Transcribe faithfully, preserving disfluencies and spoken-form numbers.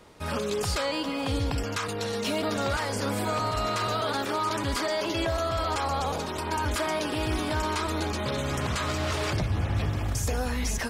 Come and take it. Hit on the rise and fall. I'm going to take it all. I'll take it all. Stars